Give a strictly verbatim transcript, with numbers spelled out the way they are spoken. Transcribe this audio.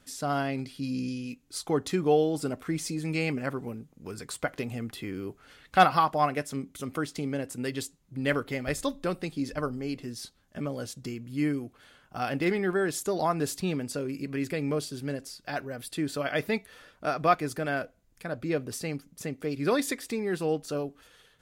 signed. He scored two goals in a preseason game, and everyone was expecting him to kind of hop on and get some, some first team minutes, and they just never came. I still don't think he's ever made his M L S debut. Uh, and Damian Rivera is still on this team, and so, he, but he's getting most of his minutes at Revs too. So I, I think uh, Buck is going to kind of be of the same same fate. He's only sixteen years old, so